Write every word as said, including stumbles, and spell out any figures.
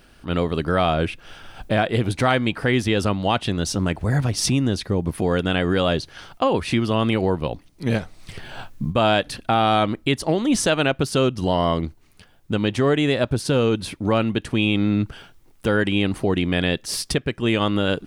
over the garage. Uh, it was driving me crazy as I'm watching this. I'm like, where have I seen this girl before? And then I realized, oh, she was on the Orville. Yeah. But um, it's only seven episodes long. The majority of the episodes run between thirty and forty minutes, typically on the